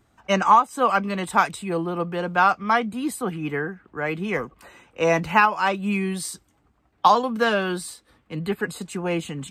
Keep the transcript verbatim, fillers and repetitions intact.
And also, I'm going to talk to you a little bit about my diesel heater right here and how I use all of those in different situations.